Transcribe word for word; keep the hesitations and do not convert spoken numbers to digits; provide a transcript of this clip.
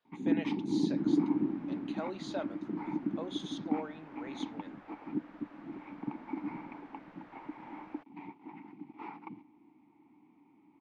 finished sixth, and Kelly seventh with post-scoring race win.